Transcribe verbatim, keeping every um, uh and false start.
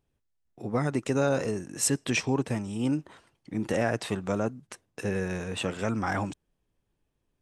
وبعد كده آه، ست شهور تانيين انت قاعد في البلد، آه، شغال معاهم.